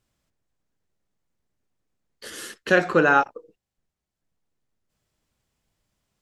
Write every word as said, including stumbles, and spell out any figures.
Calcola,